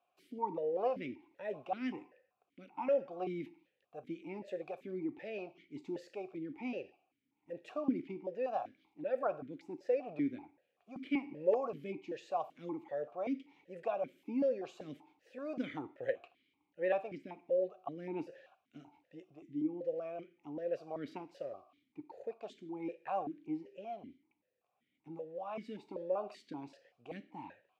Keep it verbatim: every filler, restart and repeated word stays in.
for the living. I got it. But I don't believe that the answer to get through your pain is to escape in your pain. And too many people do that. And I've read the books that say to do that. You can't motivate yourself out of heartbreak. You've got to feel yourself through the heartbreak. I mean, I think it's that old Alanis, uh, the, the, the old Alanis, Alanis Morissette song. The quickest way out is in. And the wisest amongst us get that.